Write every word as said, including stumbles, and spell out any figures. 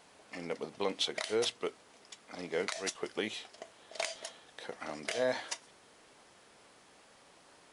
end up with a blunt stick first, but there you go, very quickly cut around there.